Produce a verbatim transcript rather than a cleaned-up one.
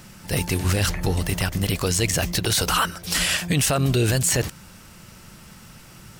a été ouverte pour déterminer les causes exactes de ce drame. Une femme de vingt-sept